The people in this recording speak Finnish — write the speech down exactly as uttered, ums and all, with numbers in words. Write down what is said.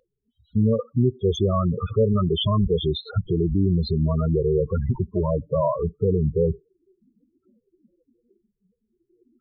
No nyt tosiaan Fernando Santosista tuli viimeisin manageri, joka puhaltaa pelin pois.